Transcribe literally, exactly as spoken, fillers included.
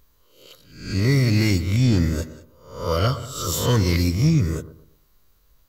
Les légumes. Voilà, ce sont des légumes.